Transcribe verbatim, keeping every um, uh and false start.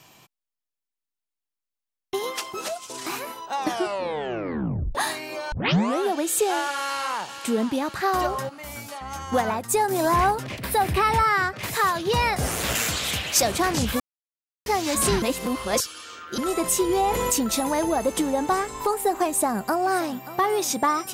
女人有危险，主人不要怕哦，我来救你喽！走开啦，讨厌！首创女仆上游戏，隐秘的契约，请成为我的主人吧！风色幻想 Online 八月十八。